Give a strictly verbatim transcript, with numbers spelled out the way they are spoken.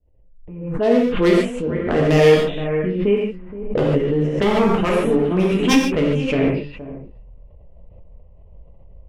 Those risks of my marriage, he said, that it is so impossible for me to keep things straight.